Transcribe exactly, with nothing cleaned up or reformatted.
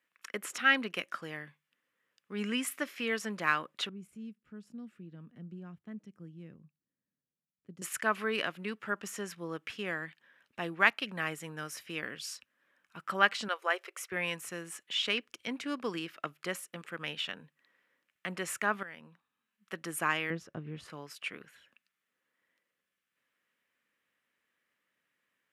It's time to get clear. Release the fears and doubt to receive personal freedom and be authentically you. The discovery of new purposes will appear by recognizing those fears, a collection of life experiences shaped into a belief of disinformation, and discovering the desires of your soul's truth.